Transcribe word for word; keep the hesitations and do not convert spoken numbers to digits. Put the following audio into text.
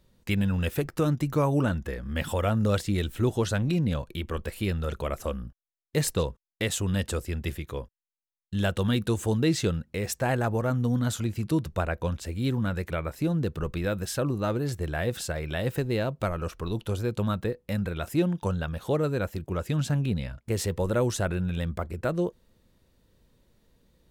Tienen un efecto anticoagulante, mejorando así el flujo sanguíneo y protegiendo el corazón. Esto es un hecho científico. La Tomato Foundation está elaborando una solicitud para conseguir una declaración de propiedades saludables de la EFSA y la F D A para los productos de tomate en relación con la mejora de la circulación sanguínea, que se podrá usar en el empaquetado